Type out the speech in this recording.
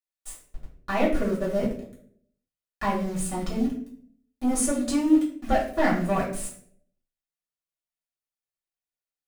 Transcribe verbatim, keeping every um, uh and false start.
I approve of it, Ivan assented, in a subdued but firm voice.